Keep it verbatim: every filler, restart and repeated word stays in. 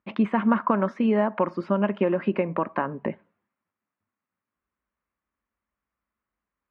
Es quizás más conocida por su zona arqueológica importante.